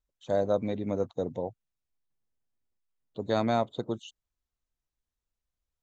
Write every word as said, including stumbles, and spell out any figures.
शायद आप मेरी मदद कर पाओ। तो क्या मैं आपसे कुछ